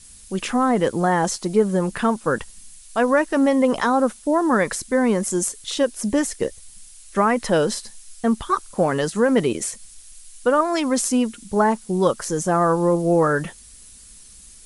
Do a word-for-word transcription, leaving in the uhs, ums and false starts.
We tried at last to give them comfort by recommending out of former experiences ship's biscuit, dry toast, and popcorn as remedies, but only received black looks as our reward.